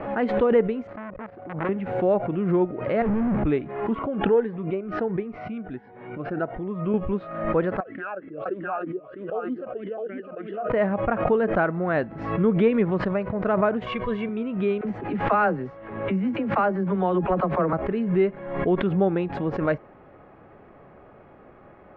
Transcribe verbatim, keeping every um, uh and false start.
A história é bem simples, o grande foco do jogo é a gameplay. Os controles do game são bem simples, você dá pulos duplos, pode atacar ou você pode ir atrás da terra para coletar moedas. No game você vai encontrar vários tipos de minigames e fases. Existem fases no modo plataforma três D, outros momentos você vai